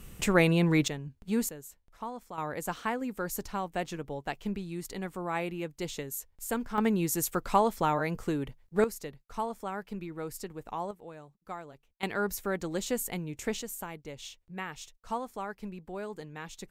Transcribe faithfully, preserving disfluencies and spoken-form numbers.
Mediterranean region. Uses. Cauliflower is a highly versatile vegetable that can be used in a variety of dishes. Some common uses for cauliflower include roasted. Cauliflower can be roasted with olive oil, garlic, and herbs for a delicious and nutritious side dish. Mashed. Cauliflower can be boiled and mashed to